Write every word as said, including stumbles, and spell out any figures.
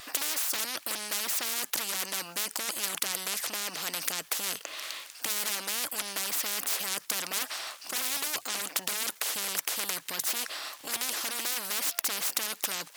सन् उन्नाइस सय त्रियानब्बेको एउटा लेखमा भनेका थिए। तेह्र मे उन्नाइस सय छ्यात्तरमा पहिलो आउटडोर खेल खेलेपछि उनीहरूले वेस्टचेस्टर क्लबको